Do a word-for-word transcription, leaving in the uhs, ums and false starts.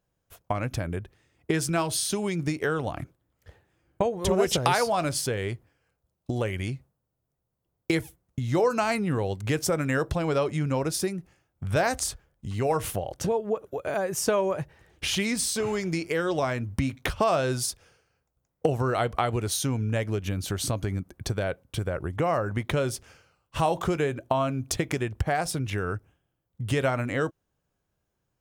unattended, is now suing the airline. Oh, well, to which nice. I want to say, lady, if your nine-year-old gets on an airplane without you noticing, that's your fault. Well, what, uh, so she's suing the airline because over, I, I would assume, negligence or something to that to that regard. Because how could an unticketed passenger get on an airplane